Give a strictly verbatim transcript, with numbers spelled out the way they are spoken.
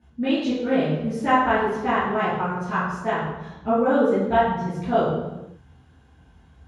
Major Grig, who sat by his fat wife on the top step, arose and buttoned his coat.